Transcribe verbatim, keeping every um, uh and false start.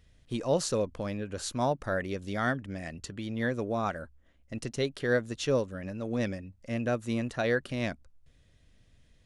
He also appointed a small party of the armed men to be near the water, and to take care of the children and the women and of the entire camp.